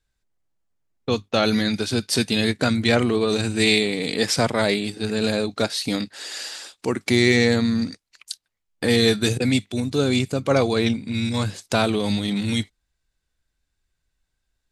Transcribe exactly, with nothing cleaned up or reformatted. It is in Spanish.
Totalmente, se, se tiene que cambiar luego desde esa raíz, desde la educación, porque mm, eh, desde mi punto de vista Paraguay no está algo muy, muy